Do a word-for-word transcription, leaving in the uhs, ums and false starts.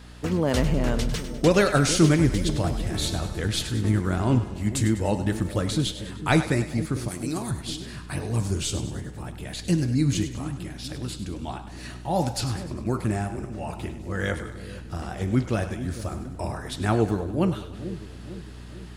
Lenahan. Well, there are so many of these podcasts out there streaming around, YouTube, all the different places. I thank you for finding ours. I love those songwriter podcasts and the music podcasts. I listen to them a lot, all the time, when I'm working out, when I'm walking, wherever. Uh, and we're glad that you found ours. Now over a one